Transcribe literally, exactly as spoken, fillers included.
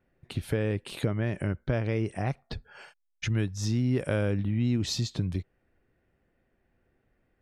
qui fait, qui commet un pareil acte, je me dis, euh, lui aussi, c'est une victime.